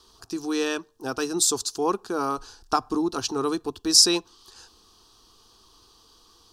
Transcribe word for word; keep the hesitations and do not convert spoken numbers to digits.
aktivuje tady ten soft fork, Taproot a Schnorrovy podpisy.